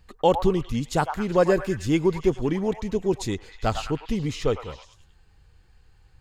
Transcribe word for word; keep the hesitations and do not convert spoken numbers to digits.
অর্থনীতি চাকরির বাজারকে যে গতিতে পরিবর্তিত করছে তা সত্যিই বিস্ময়কর।